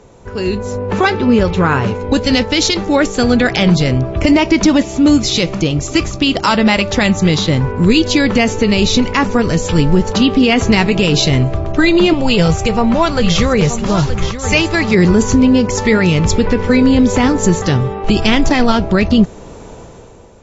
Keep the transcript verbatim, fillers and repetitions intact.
Includes front-wheel drive with an efficient four-cylinder engine connected to a smooth shifting six-speed automatic transmission. Reach your destination effortlessly with G P S navigation. Premium wheels give a more luxurious look. Savor your listening experience with the premium sound system. The anti-lock braking